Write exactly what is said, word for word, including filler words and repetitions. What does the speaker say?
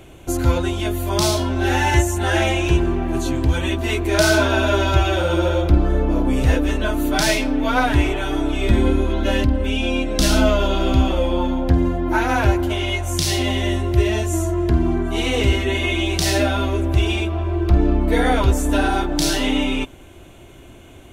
I was calling your phone last night, but you wouldn't pick up. Are we having a fight? Why don't you let me know? I can't stand this, it ain't healthy. Girl, stop.